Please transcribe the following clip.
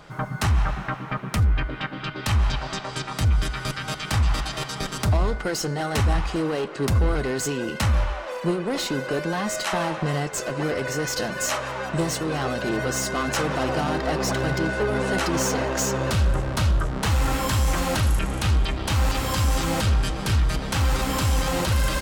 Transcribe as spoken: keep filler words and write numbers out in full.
All personnel evacuate to Corridor Z. We wish you good last five minutes of your existence. This reality was sponsored by God X twenty-four fifty-six.